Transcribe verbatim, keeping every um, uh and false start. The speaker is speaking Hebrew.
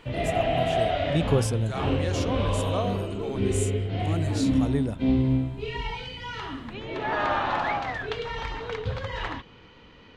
סתם משה, מי כועס עליהם? גם יש אונס, לא? אונס. אונס, חלילה.